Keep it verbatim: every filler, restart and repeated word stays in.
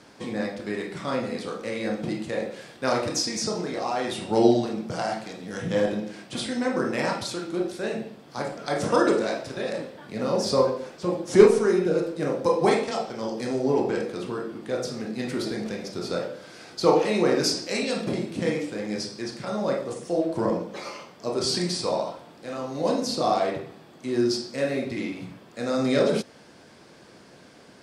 activated kinase, or A M P K. Now, I can see some of the eyes rolling back in your head, and just remember, naps are a good thing. I've, I've heard of that today, you know, so, so feel free to, you know, but wake up in a, in a little bit, because we've got some interesting things to say. So anyway, this A M P K thing is, is kind of like the fulcrum of a seesaw. And on one side is N A D, and on the other side